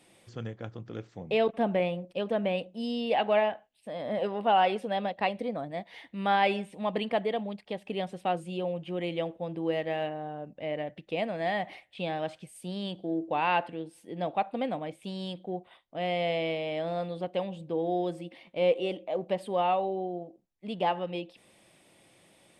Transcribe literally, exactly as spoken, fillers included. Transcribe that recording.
Sonei cartão telefônico. Eu também, eu também. E agora, eh, eu vou falar isso, né? Mas cá entre nós, né? Mas uma brincadeira muito que as crianças faziam de orelhão quando era, era pequeno, né? Tinha, eu acho que cinco, quatro, não, quatro também não, mas cinco eh, anos, até uns doze. Eh, ele- o pessoal ligava meio que